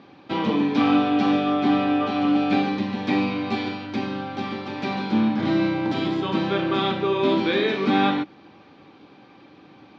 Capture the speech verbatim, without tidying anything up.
Mi sono fermato per una